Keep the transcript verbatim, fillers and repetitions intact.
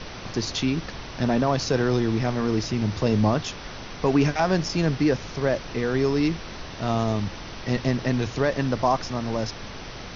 Cheek, and I know I said earlier we haven't really seen him play much, but we haven't seen him be a threat aerially, um, and, and, and a threat in the box nonetheless.